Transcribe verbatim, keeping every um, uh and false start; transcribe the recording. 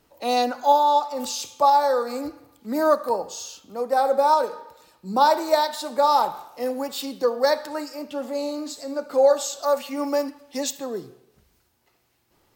and awe-inspiring miracles. No doubt about it. Mighty acts of God in which he directly intervenes in the course of human history.